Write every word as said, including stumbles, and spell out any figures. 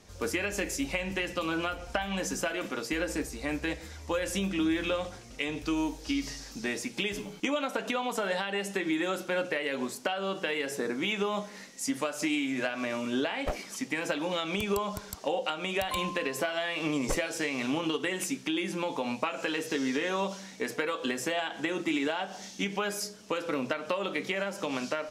Pues si eres exigente, esto no es nada tan necesario, pero si eres exigente puedes incluirlo en tu kit de ciclismo. Y bueno, hasta aquí vamos a dejar este video. Espero te haya gustado, te haya servido. Si fue así, dame un like. Si tienes algún amigo o amiga interesada en iniciarse en el mundo del ciclismo, compártele este video. Espero les sea de utilidad. Y pues puedes preguntar todo lo que quieras, comentar